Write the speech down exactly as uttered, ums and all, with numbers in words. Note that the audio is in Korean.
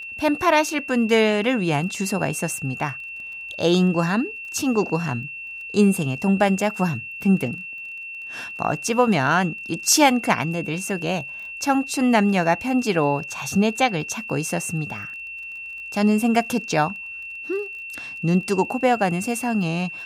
펜팔하실 분들을 위한 주소가 있었습니다. 애인 구함, 친구 구함, 인생의 동반자 구함 등등. 뭐 어찌 보면 유치한 그 안내들 속에 청춘 남녀가 편지로 자신의 짝을 찾고 있었습니다. 저는 생각했죠. 흠, 눈 뜨고 코 베어가는 세상에